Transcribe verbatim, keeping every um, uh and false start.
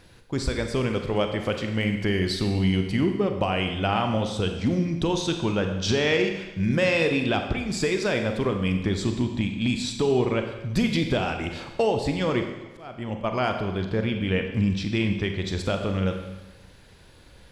Questa canzone la trovate facilmente su YouTube, Bailamos Juntos con la J, Mary la Princesa e naturalmente su tutti gli store digitali. Oh signori, abbiamo parlato del terribile incidente che c'è stato nella